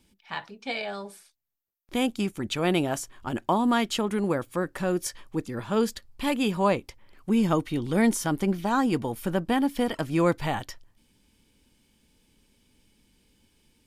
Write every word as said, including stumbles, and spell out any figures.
Happy tales. Thank you for joining us on All My Children Wear Fur Coats with your host, Peggy Hoyt. We hope you learned something valuable for the benefit of your pet.